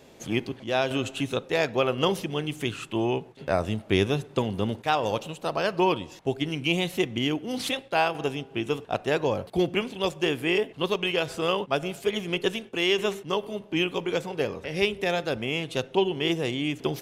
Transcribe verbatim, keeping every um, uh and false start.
E a justiça até agora não se manifestou. As empresas estão dando um calote nos trabalhadores, porque ninguém recebeu um centavo das empresas até agora. Cumprimos com o nosso dever, nossa obrigação, mas infelizmente as empresas não cumpriram com a obrigação delas. Reiteradamente, a todo mês aí, estão